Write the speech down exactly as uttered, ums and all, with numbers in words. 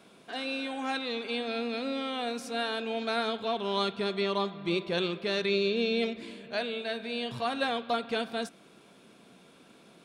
أيها الإنسان ما غرك بربك الكريم الذي خلقك فاستقام